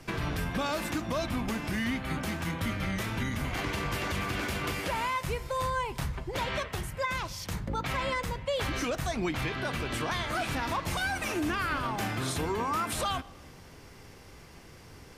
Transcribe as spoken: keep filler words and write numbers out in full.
Basketball with me. Grab your board, make a big splash. We'll play on the beach. Good thing we picked up the trash. Let's have a party now. Surf's up.